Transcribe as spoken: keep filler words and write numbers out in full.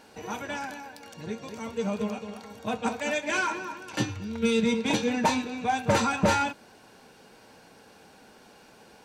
हां बेटा रिको काम दिखाओ थोड़ा और भक्त कह रहे क्या मेरी बिगड़ी बंधना